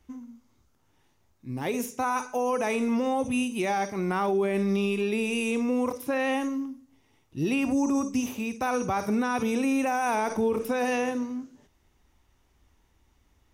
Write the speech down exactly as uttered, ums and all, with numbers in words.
Naizta orain mobilak nauen nili murtzen, liburu digital bat nabil irakurtzen.